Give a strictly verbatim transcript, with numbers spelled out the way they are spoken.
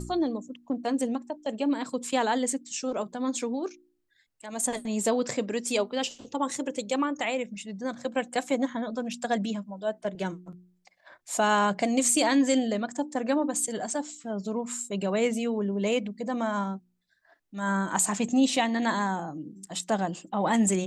اصلا المفروض كنت انزل مكتب ترجمه اخد فيه على الاقل ست شهور او ثمان شهور، كان مثلا يزود خبرتي او كده، عشان طبعا خبره الجامعه انت عارف مش بتدينا الخبره الكافيه ان احنا نقدر نشتغل بيها في موضوع الترجمه. فكان نفسي انزل مكتب ترجمه، بس للاسف ظروف جوازي والولاد وكده ما ما اسعفتنيش يعني ان انا اشتغل او انزل.